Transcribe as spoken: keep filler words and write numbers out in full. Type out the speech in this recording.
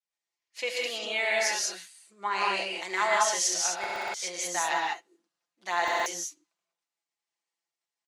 fifteen years of my analysis of it is that that is